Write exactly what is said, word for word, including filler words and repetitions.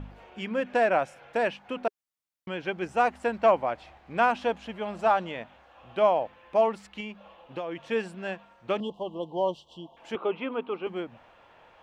I my teraz też tutaj, żeby zaakcentować nasze przywiązanie do Polski, do ojczyzny, do niepodległości, przychodzimy tu, żeby